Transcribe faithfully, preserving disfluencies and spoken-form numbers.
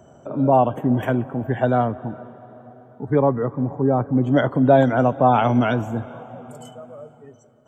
مبارك في محلكم وفي حلالكم وفي ربعكم وأخوياكم، يجمعكم دايم على طاعة ومعزة.